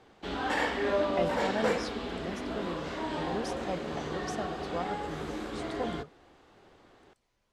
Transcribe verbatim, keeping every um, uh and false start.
Elle travaille ensuite en astronomie en Australie à l'observatoire du mont Stromlo.